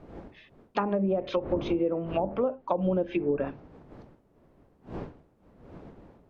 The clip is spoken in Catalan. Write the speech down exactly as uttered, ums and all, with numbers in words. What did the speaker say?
Tan aviat se'l considera un moble com una figura.